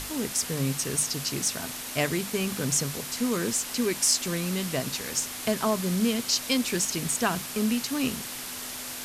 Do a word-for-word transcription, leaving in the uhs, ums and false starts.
full experiences to choose from. Everything from simple tours to extreme adventures, and all the niche, interesting stuff in between.